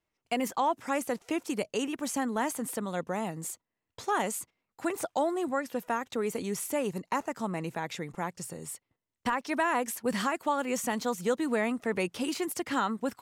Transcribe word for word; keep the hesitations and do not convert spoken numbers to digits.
And is all priced at fifty to eighty percent less than similar brands. Plus, Quince only works with factories that use safe and ethical manufacturing practices. Pack your bags with high-quality essentials you'll be wearing for vacations to come with